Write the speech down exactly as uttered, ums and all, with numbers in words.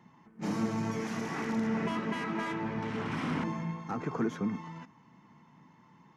आंखें खोले सोनू।